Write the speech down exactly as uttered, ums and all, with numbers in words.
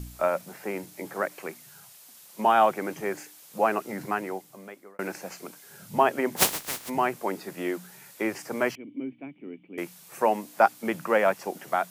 uh, the scene incorrectly. My argument is, why not use manual and make your own assessment? My, the important thing from my point of view is to measure most accurately from that mid-grey I talked about,